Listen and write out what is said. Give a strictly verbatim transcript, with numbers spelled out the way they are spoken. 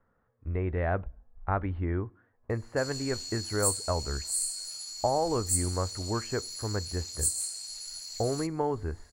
Nadab, Abihu, and seventy of Israel's elders. All of you must worship from a distance. Only Moses